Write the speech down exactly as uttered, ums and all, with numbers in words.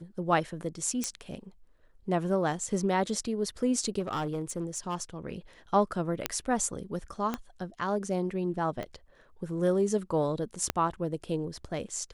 the wife of the deceased king. Nevertheless, his majesty was pleased to give audience in this hostelry, all covered expressly with cloth of Alexandrine velvet, with lilies of gold at the spot where the king was placed.